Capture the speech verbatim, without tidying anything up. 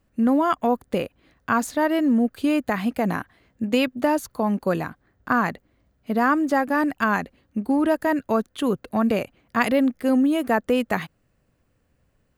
ᱱᱚᱣᱟ ᱚᱠᱛᱮ ᱟᱥᱲᱟ ᱨᱮᱱ ᱢᱩᱠᱷᱤᱭᱟᱹᱭ ᱛᱟᱦᱮᱸᱠᱟᱱᱟ ᱫᱮᱵᱽᱫᱟᱥ ᱠᱚᱝᱠᱚᱞᱟ ᱟᱨ ᱨᱟᱢᱡᱟᱜᱟᱱ ᱟᱨ ᱜᱩᱨ ᱟᱠᱟᱱ ᱚᱪᱪᱩᱛ ᱚᱸᱰᱮ ᱟᱡᱨᱮᱱ ᱠᱟᱹᱢᱤᱭᱟᱹ ᱜᱟᱛᱮᱭ ᱛᱟᱦᱮᱸᱠᱟᱱᱟ ᱾